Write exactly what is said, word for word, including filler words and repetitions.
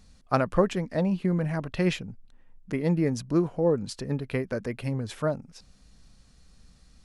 On approaching any human habitation, the Indians blew horns to indicate that they came as friends.